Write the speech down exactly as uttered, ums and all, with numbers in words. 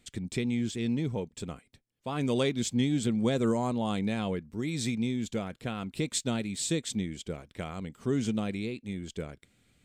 continues in New Hope tonight. Find the latest news and weather online now at breezy news dot com, kicks ninety-six news dot com, and cruisin ninety-eight news dot com.